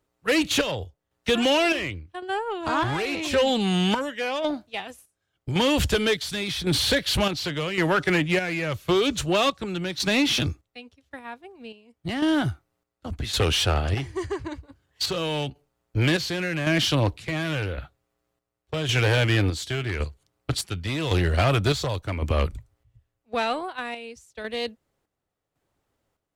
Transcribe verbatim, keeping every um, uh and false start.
Rachel, good morning. Hello. Hi. Rachel Mergel. Yes. Moved to Mix Nation six months ago. You're working at Yeah Yeah Foods. Welcome to Mix Nation. Thank you for having me. Yeah. Don't be so shy. So, Miss International Canada. Pleasure to have you in the studio. What's the deal here? How did this all come about? Well, I started